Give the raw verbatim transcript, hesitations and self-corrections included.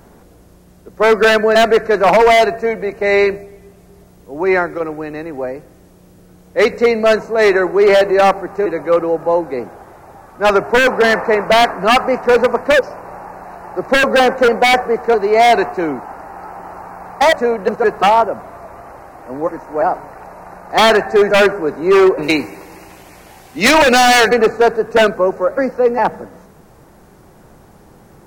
The program went down because the whole attitude became, well, we aren't going to win anyway. Eighteen months later, we had the opportunity to go to a bowl game. Now, the program came back not because of a coach. The program came back because of the attitude. Attitude doesn't at the bottom and work its way up. Attitude starts with you and me. You and I are going to set the tempo for everything that happens.